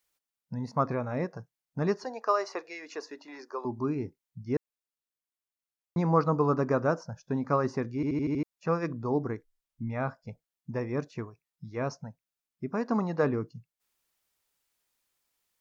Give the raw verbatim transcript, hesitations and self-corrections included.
Но, несмотря на это, на лице Николая Сергеевича светились голубые, детские. По ним можно было догадаться, что Николай Сергеевич – человек добрый, мягкий, доверчивый, ясный и поэтому недалекий.